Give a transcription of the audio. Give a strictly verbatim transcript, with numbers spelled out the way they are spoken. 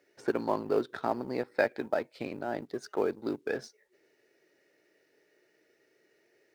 listed among those commonly affected by canine discoid lupus.